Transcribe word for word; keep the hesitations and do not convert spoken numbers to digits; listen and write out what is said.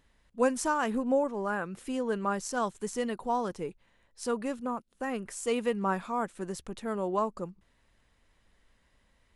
Whence I, who mortal am, feel in myself this inequality, so give not thanks save in my heart for this paternal welcome.